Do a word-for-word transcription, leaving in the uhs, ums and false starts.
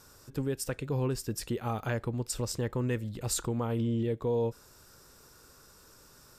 tu věc tak jako holisticky a, a jako moc vlastně jako neví a zkoumá jí jako